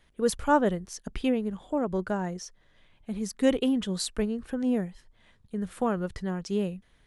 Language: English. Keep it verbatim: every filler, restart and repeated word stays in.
It was Providence appearing in horrible guise, and his good angel springing from the earth in the form of Thénardier.